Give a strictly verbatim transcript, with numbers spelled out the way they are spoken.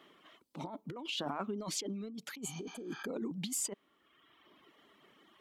Blanchard, une ancienne monitrice d'auto-école au Bicêtre.